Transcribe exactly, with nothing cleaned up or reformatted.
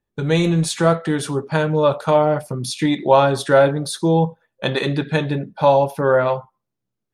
The main instructors were Pamela Carr from Streetwise Driving School and independent Paul Farrell.